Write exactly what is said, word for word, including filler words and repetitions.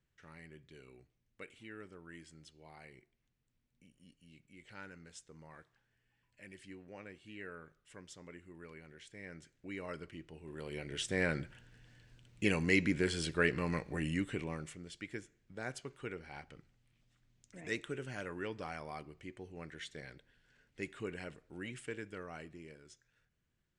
trying to do, but here are the reasons why y- y- you kind of missed the mark. And if you want to hear from somebody who really understands, we are the people who really understand. You know, maybe this is a great moment where you could learn from this, because that's what could have happened. Right. They could have had a real dialogue with people who understand. They could have refitted their ideas